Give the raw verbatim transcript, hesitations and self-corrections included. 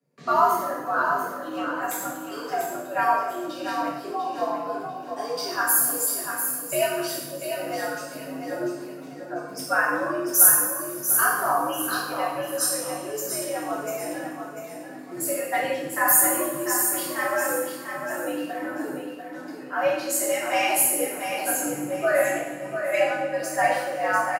Pós-graduado em Educação Cultural Indígena e Quilombola, antirracista, pelo Instituto Federal de Campos Guarulhos, atualmente ele é professor de História Moderna, Secretaria de Educação e Cultura, além disso, ele é mestre em Educação Contemporânea pela Universidade Federal